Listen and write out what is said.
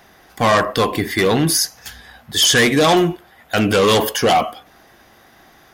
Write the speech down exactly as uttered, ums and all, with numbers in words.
Part Talkie Films, The Shakedown and The Love Trap.